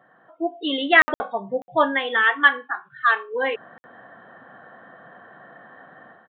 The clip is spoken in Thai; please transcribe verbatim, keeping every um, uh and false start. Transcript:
ทุกอิริยาบถของทุกคนในร้านมันสำคัญเว้ย